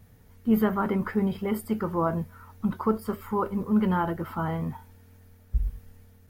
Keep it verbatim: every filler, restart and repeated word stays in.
Dieser war dem König lästig geworden und kurz zuvor in Ungnade gefallen.